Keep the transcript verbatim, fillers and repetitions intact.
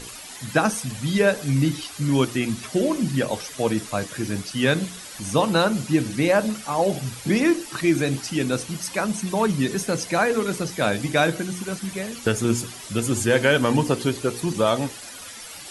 dass wir nicht nur den Ton hier auf Spotify präsentieren, sondern wir werden auch Bild präsentieren. Das gibt's ganz neu hier. Ist das geil oder ist das geil? Wie geil findest du das, Miguel? Das ist, das ist sehr geil. Man muss natürlich dazu sagen,